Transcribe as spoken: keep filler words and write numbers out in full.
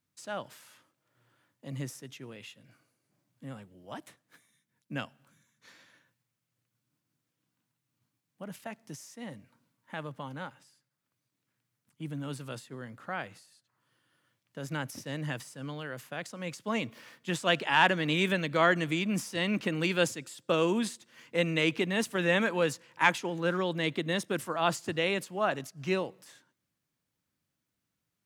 self in his situation. And you're like, what? No. What effect does sin have upon us? Even those of us who are in Christ. Does not sin have similar effects? Let me explain. Just like Adam and Eve in the Garden of Eden, sin can leave us exposed in nakedness. For them, it was actual literal nakedness, but for us today, it's what? It's guilt.